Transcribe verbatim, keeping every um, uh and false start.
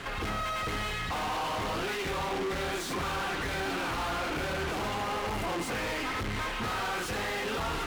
Alle jongens maken haar het hoofd van zee, maar zij lacht